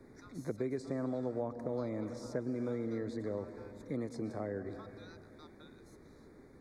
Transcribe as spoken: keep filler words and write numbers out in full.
the biggest animal to walk the land seventy million years ago in its entirety.